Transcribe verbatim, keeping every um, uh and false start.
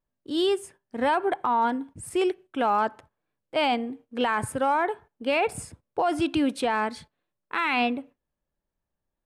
is rubbed on silk cloth, then glass rod gets positive charge and